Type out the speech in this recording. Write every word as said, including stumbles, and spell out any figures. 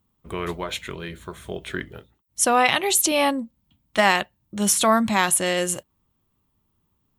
go to Westerly for full treatment. So I understand that the storm passes.